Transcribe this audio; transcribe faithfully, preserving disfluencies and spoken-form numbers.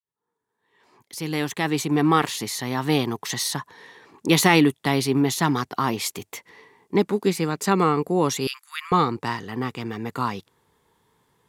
Sillä jos kävisimme Marsissa ja Veenuksessa ja säilyttäisimme samat aistit, ne pukisivat samaan kuosiin kuin maan päällä näkemämme kaikki.